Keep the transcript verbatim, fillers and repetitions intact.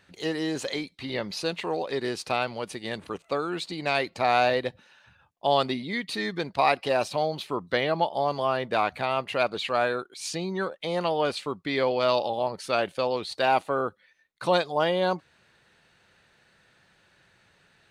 It is eight p m Central. It is time once again for Thursday Night Tide on the YouTube and podcast homes for Bama Online dot com. Travis Schreier, senior analyst for B O L, alongside fellow staffer Clint Lamb.